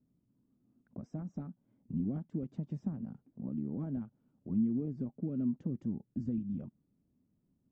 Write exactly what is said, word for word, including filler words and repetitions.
Kwa sasa ni watu wachache sana walioana wenye uwezo wa kuwa na mtoto zaidi ya